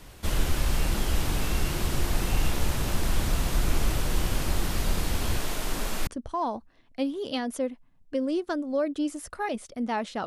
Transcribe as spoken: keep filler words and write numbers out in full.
to Paul, and he answered, "Believe on the Lord Jesus Christ, and thou shalt